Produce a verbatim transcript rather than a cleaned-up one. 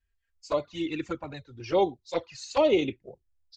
Só que ele foi pra dentro do jogo, só que só ele, pô.